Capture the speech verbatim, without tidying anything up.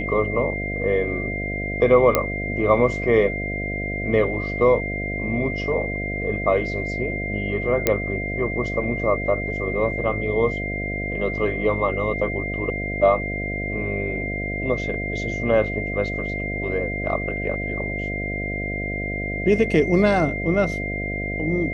¿no? Eh, pero bueno, digamos que me gustó mucho el país en sí y es verdad que al principio cuesta mucho adaptarte, sobre todo hacer amigos en otro idioma, ¿no? Otra cultura. Mm, no sé, esa es una de las principales cosas que pude apreciar, digamos. Fíjate que una, unas, un,